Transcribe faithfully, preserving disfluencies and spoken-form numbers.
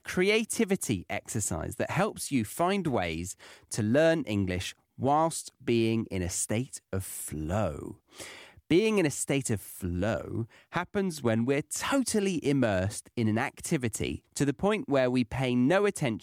creativity exercise that helps you find ways to learn English whilst being in a state of flow. Being in a state of flow happens when we're totally immersed in an activity to the point where we pay no attention